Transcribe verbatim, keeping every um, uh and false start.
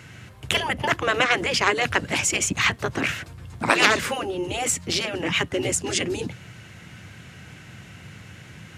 كلمة نقمة ما عندهاش علاقة بإحساسي حتى طرف. يعرفوني الناس، جاونا حتى ناس مجرمين